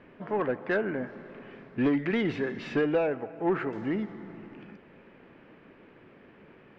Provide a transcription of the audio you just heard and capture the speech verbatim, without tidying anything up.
pour laquelle l'Église célèbre aujourd'hui